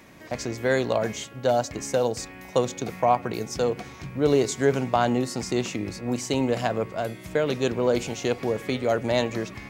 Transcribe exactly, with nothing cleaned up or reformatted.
Actually, it's very large dust. It settles close to the property, and so really it's driven by nuisance issues. We seem to have a, a fairly good relationship where feed yard managers